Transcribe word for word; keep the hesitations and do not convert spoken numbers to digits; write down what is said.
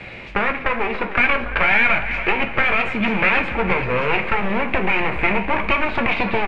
Isso, o cara, cara, ele parece demais com o Dedé, ele foi muito bem no filme, por que não substituir